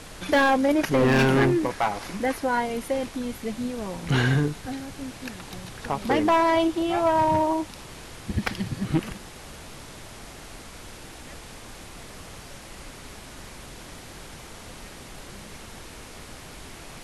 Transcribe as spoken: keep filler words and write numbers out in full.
There are many things. Yeah. That's why I said he's the hero. Bye bye, hero.